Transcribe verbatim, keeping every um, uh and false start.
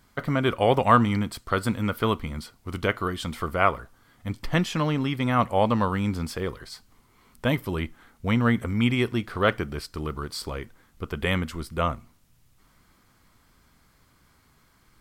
recommended all the Army units present in the Philippines with decorations for valor, intentionally leaving out all the Marines and sailors. Thankfully, Wainwright immediately corrected this deliberate slight, but the damage was done.